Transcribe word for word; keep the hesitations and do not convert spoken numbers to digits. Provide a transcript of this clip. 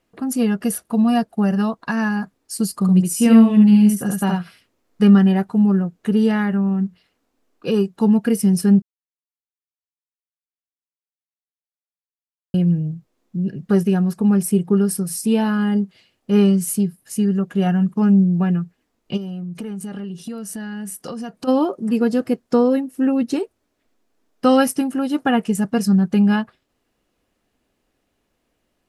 considero que es como de acuerdo a sus convicciones, hasta de manera como lo criaron, eh, cómo creció en su em, pues digamos como el círculo social, eh, si, si lo criaron con, bueno, em, creencias religiosas, o sea, todo, digo yo que todo influye, todo esto influye para que esa persona tenga